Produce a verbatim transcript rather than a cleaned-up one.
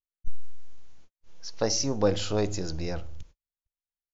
спасибо большое тебе сбер